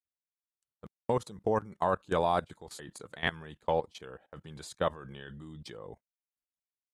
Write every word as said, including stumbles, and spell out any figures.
The most important archaeological sites of Amri culture have been discovered near Gujo.